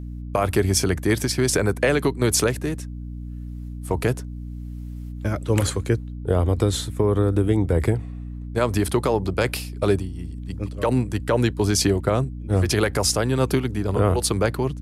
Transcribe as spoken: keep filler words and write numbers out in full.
een paar keer geselecteerd is geweest en het eigenlijk ook nooit slecht deed? Fouquet. Ja, Thomas Fouquet. Ja, maar dat is voor de wingback, hè? Ja, want die heeft ook al op de back... Allee, die, die, die, kan, die kan die positie ook aan. Ja. Beetje gelijk Kastanje natuurlijk, die dan ook ja. plots een back wordt.